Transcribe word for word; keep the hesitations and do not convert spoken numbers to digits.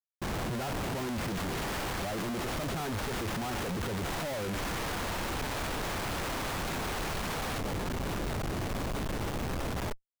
That's what you should do, right? And we can sometimes get this mindset because it's hard.